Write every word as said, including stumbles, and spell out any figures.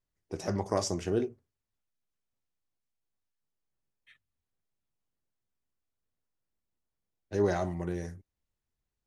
انت بتحب مكرونه اصلا بشاميل؟ ايوه يا عم، امال ايه؟